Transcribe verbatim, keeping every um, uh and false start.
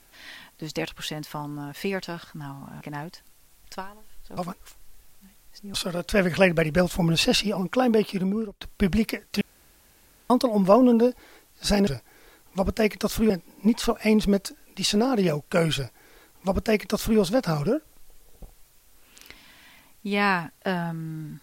Dus dertig procent van uh, veertig, nou, uh, ken uit. twaalf? Zo. Oh, nee, is niet was er twee weken geleden bij die beeldvormende sessie al een klein beetje rumoer op de publieke... Het aantal omwonenden zijn er. Wat betekent dat voor u niet zo eens met die scenario-keuze? Wat betekent dat voor u als wethouder? Ja, um,